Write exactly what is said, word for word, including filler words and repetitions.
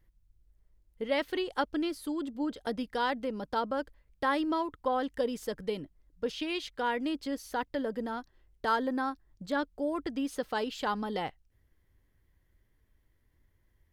Referee अपने सूझ बूझ अधिकार दे मताबक टाइमआउट काल करी सकदे न, बशेश कारणें च सट्ट लग्गना, टालना जां कोर्ट दी सफाई शामल ऐ।